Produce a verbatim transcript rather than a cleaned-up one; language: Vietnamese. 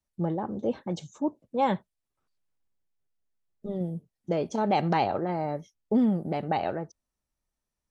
mười lăm tới hai mươi phút nha. Ừ, để cho đảm bảo là ừ, đảm bảo là